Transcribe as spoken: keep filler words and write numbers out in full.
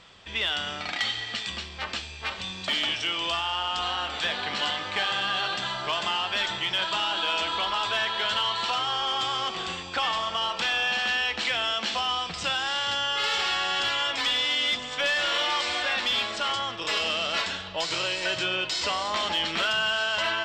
Viens, tu joues avec mon cœur, comme avec une balle, comme avec un enfant, comme avec un pantin, mi-féroce et mi-tendre, au gré de ton humeur.